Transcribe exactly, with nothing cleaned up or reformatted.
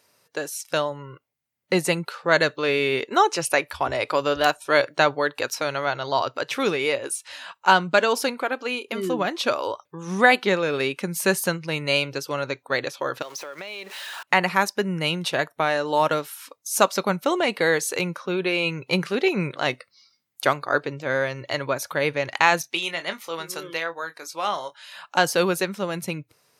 this film is incredibly, not just iconic, although that thro- that word gets thrown around a lot, but truly is, um, but also incredibly influential. Mm. Regularly, consistently named as one of the greatest horror films ever made, and it has been name-checked by a lot of subsequent filmmakers, including, including like, John Carpenter and, and Wes Craven, as being an influence mm. on their work as well. Uh, so it was influencing